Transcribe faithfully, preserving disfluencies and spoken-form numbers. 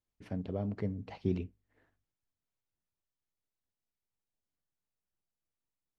فانت بقى ممكن تحكي لي.